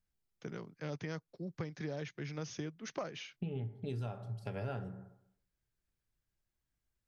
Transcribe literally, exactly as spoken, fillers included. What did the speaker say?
entendeu? Ela tem a culpa, entre aspas, de nascer dos pais. Sim, exato, isso é verdade.